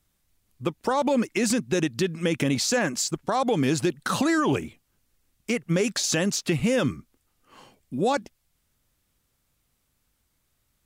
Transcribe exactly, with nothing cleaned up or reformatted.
The problem isn't that it didn't make any sense. The problem is that clearly it makes sense to him. What